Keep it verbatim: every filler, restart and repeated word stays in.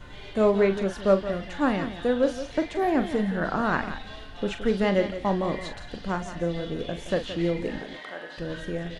Though Rachel spoke no triumph, there was a triumph in her eye, which prevented almost the possibility of such yielding on the part of Dorothea.